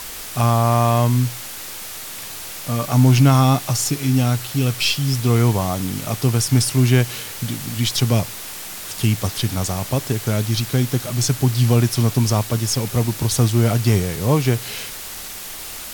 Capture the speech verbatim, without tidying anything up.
a, a možná asi i nějaký lepší zdrojování. A to ve smyslu, že když třeba chtějí patřit na západ, jak rádi říkají, tak aby se podívali, co na tom západě se opravdu prosazuje a děje. Jo? Že